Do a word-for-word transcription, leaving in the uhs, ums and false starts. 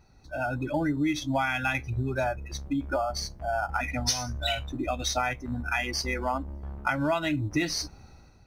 Uh, the only reason why I like to do that is because uh, I can run uh, to the other side in an I S A run. I'm running this